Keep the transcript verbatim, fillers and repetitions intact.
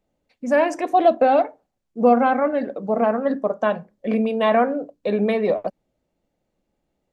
¿Y sabes qué fue lo peor? Borraron el, borraron el portal, eliminaron el medio.